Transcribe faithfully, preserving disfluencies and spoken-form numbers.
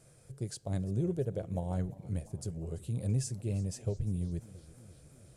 Explain a little bit about my methods of working, and this again is helping you with